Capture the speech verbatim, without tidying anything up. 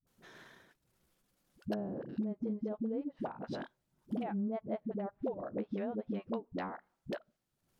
uh, mensen in dezelfde levensfase. Ja. Net even daarvoor, weet je wel, dat je denkt, oh, daar, dat,